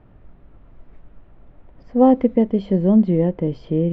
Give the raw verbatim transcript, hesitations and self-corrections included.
сваты пятый сезон девятая серия